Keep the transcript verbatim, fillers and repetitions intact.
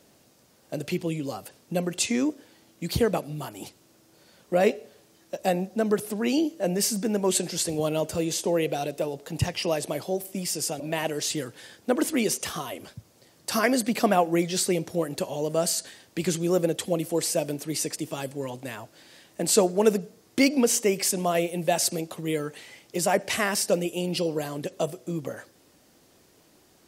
and the people you love. Number two, you care about money, right? And number three, and this has been the most interesting one, and I'll tell you a story about it that will contextualize my whole thesis on matters here. Number three is time. Time has become outrageously important to all of us because we live in a twenty-four seven, three sixty-five world now. And so one of the big mistakes in my investment career is I passed on the angel round of Uber.